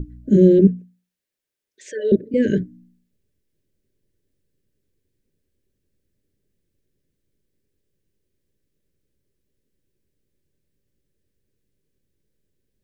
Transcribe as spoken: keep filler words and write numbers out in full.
Um, so yeah.